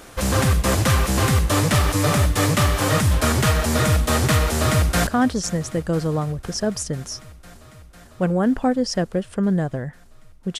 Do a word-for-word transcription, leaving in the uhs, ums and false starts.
Consciousness that goes along with the substance. When one part is separate from another, which